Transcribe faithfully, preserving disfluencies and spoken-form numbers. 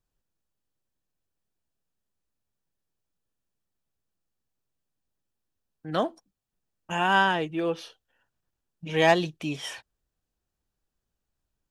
¿No? Ay, Dios. Realities.